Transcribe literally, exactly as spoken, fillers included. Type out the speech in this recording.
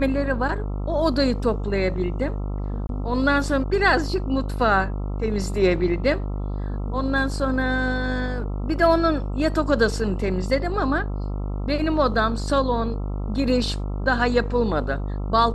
malzemeleri var. O odayı toplayabildim. Ondan sonra birazcık mutfağı temizleyebildim. Ondan sonra bir de onun yatak odasını temizledim ama benim odam, salon, giriş daha yapılmadı. Balkon